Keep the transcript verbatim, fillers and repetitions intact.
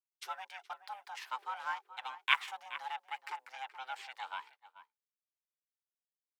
ছবিটি অত্যন্ত সফল হয় এবং একশো দিন ধরে প্রেক্ষাগৃহে প্রদর্শিত হয়।